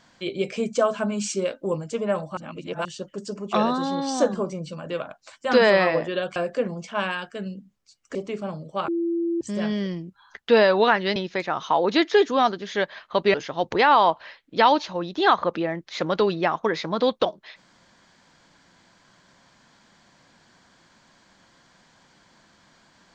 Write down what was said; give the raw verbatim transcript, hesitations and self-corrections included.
也也可以教他们一些我们这边的文化，然后也就是不知不觉的就是渗透哦，进去嘛，对吧？这样子的话，我对。觉得呃更融洽啊，更跟对方的文化是这样子。嗯，对，我感觉你非常好。我觉得最重要的就是和别人的时候，不要要求一定要和别人什么都一样，或者什么都懂。